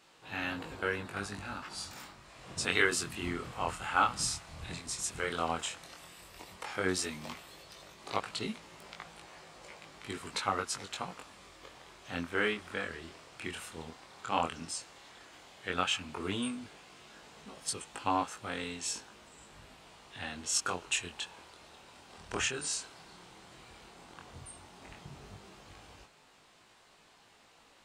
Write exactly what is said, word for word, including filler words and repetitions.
and a very imposing house. So here is a view of the house. As you can see, it's a very large, imposing property. Beautiful turrets at the top, and very, very beautiful gardens. Very lush and green, lots of pathways and sculptured bushes.